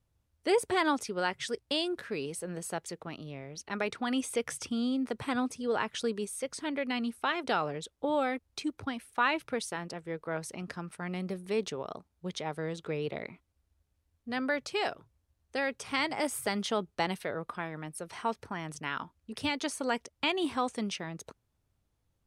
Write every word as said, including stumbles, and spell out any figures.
This penalty will actually increase in the subsequent years, and by twenty sixteen, the penalty will actually be six hundred ninety-five dollars or two point five percent of your gross income for an individual, whichever is greater. Number two, there are ten essential benefit requirements of health plans now. You can't just select any health insurance plan.